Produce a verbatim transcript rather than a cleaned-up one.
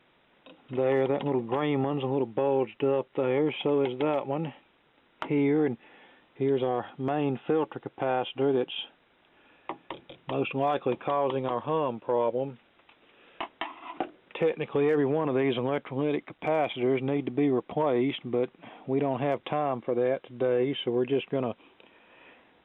there. That little green one's a little bulged up there. So is that one here. And here's our main filter capacitor that's most likely causing our hum problem. Technically, every one of these electrolytic capacitors need to be replaced, but we don't have time for that today, so we're just going to